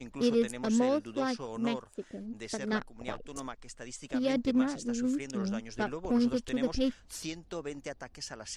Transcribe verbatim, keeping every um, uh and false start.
Incluso tenemos el dudoso honor de ser la comunidad autónoma que estadísticamente más está sufriendo los daños del lobo. Nosotros tenemos ciento veinte ataques a la semana.